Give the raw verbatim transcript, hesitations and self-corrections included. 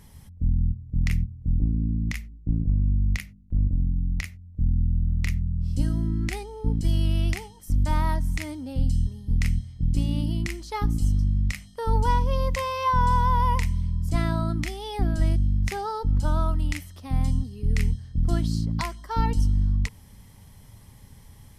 Human beings fascinate me, being just the way they are. Tell me, little ponies, can you push a cart?